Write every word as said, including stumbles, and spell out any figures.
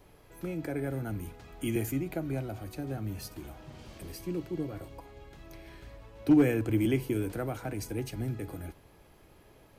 Me encargaron a mí y decidí cambiar la fachada a mi estilo, el estilo puro barroco. Tuve el privilegio de trabajar estrechamente con él.